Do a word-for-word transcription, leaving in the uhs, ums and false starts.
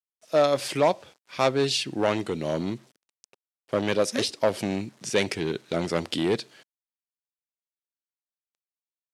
äh, Flop habe ich Ron genommen, weil mir das echt auf den Senkel langsam geht.